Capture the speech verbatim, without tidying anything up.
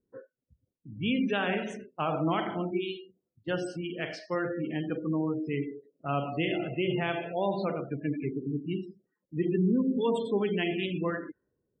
these guys are not only just the experts, the entrepreneurs, they, uh, they, they have all sorts of different capabilities. With the new post-COVID nineteen world,